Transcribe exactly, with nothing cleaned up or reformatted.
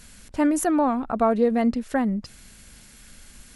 Tell me some more about your inventive friend.